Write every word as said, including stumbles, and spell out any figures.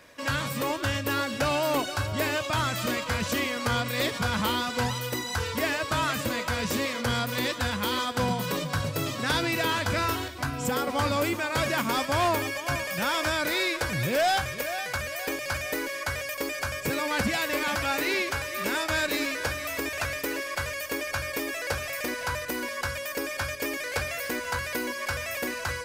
ናፍሎመናሎ የባስ መቀሺ መሬት ሃቦ የባስ መቀሺ መሬት ሃቦ ናሚራካ ሳርቦሎይ መራደ ሃቦ ናመሪ ሰላማቲያ ለጋባሪ ናመሪ